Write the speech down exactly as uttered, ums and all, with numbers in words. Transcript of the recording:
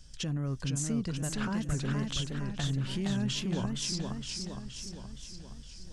General conceded that high privilege, and here she was.